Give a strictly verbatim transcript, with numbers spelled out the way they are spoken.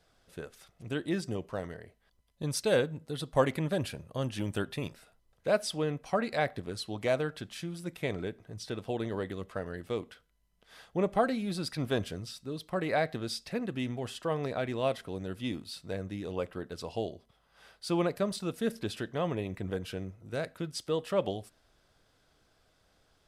fifth. There is no primary. Instead, there's a party convention on June thirteenth. That's when party activists will gather to choose the candidate instead of holding a regular primary vote. When a party uses conventions, those party activists tend to be more strongly ideological in their views than the electorate as a whole. So when it comes to the fifth District nominating convention, that could spell trouble